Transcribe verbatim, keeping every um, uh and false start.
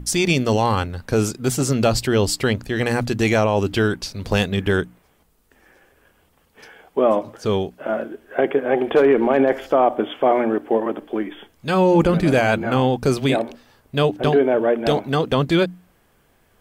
seeding the lawn, because this is industrial strength. You're going to have to dig out all the dirt and plant new dirt. Well, so uh, I can I can tell you my next stop is filing a report with the police. No, don't do that. No, because we yeah, no I'm don't doing that right now. Don't no don't do it.